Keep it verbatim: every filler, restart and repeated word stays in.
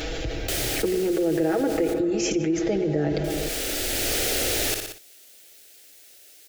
У меня была грамота и серебристая медаль.